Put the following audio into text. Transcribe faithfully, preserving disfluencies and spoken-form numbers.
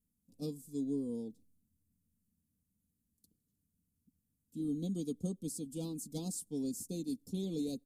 of the world. If you remember the purpose of John's Gospel, it's stated clearly at